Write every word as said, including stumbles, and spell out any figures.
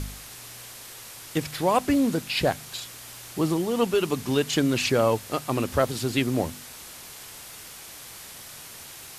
If dropping the checks was a little bit of a glitch in the show, uh, I'm going to preface this even more.